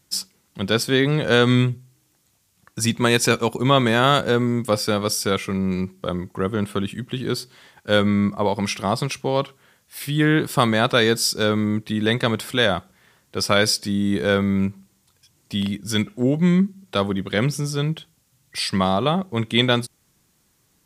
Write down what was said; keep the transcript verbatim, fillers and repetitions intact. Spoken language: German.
Und deswegen ähm, sieht man jetzt ja auch immer mehr, ähm, was ja was ja schon beim Graveln völlig üblich ist, ähm, aber auch im Straßensport, viel vermehrter jetzt ähm, die Lenker mit Flair. Das heißt, die, ähm, die sind oben, da wo die Bremsen sind, schmaler und gehen dann